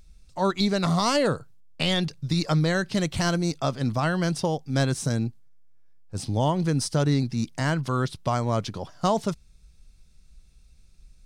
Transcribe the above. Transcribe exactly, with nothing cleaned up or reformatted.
or even higher. And the American Academy of Environmental Medicine has long been studying the adverse biological health of